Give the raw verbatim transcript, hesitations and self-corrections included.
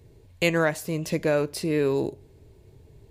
interesting to go to